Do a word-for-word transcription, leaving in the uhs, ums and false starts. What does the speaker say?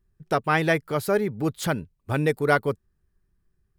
तपाईँलाई कसरी बुझ्छन् भन्ने कुराको